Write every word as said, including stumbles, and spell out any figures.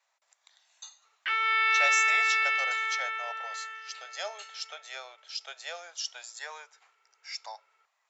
Часть речи, которая отвечает на вопросы «что делают?», «что делают?», «что делает?», «что сделает?», «что?».